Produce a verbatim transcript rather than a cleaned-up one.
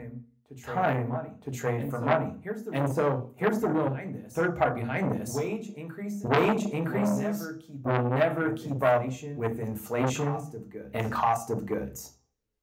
to trade time for money. To trade and for so money. Here's the and so here's the real behind this. Third part behind this. Wage increases. Wage increases will never keep will never keep up with inflation and cost of goods. And cost of goods.